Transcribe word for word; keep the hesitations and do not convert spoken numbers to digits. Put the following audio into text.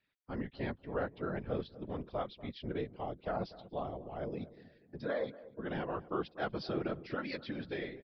I'm your camp director and host of the One Clap Speech and Debate podcast, Lyle Wiley. And today, we're going to have our first episode of Trivia Tuesday.